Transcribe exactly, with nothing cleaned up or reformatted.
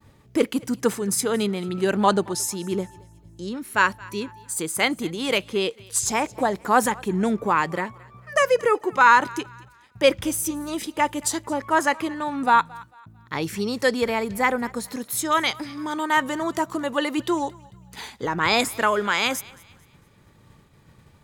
perché tutto funzioni nel miglior modo possibile. Infatti, se senti dire che c'è qualcosa che non quadra, devi preoccuparti, perché significa che c'è qualcosa che non va. Hai finito di realizzare una costruzione, ma non è venuta come volevi tu? La maestra o il maestro